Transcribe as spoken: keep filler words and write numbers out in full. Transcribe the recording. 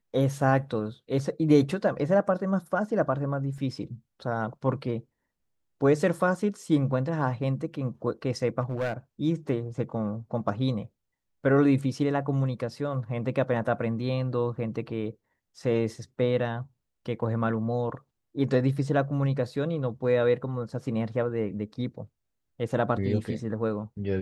Exacto. Esa- y de hecho, tam- esa es la parte más fácil, la parte más difícil. O sea, porque puede ser fácil si encuentras a gente que, encue- que sepa jugar y te, se con- compagine. Pero lo difícil es la comunicación. Gente que apenas está aprendiendo, gente que se desespera, que coge mal humor. Y entonces es difícil la comunicación y no puede haber como esa sinergia de, de equipo. Esa es la parte Sí, ok. difícil del juego. Yo,